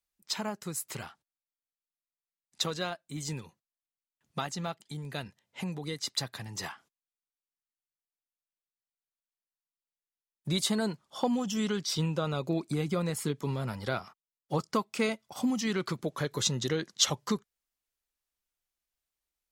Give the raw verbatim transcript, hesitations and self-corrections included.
차라투스트라. 저자 이진우. 마지막 인간 행복에 집착하는 자. 니체는 허무주의를 진단하고 예견했을 뿐만 아니라 어떻게 허무주의를 극복할 것인지를 적극